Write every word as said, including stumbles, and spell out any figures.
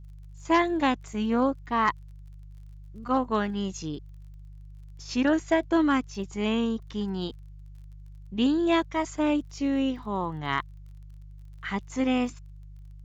さんがつようかごごにじ、城里町全域に林野火災注意報が発令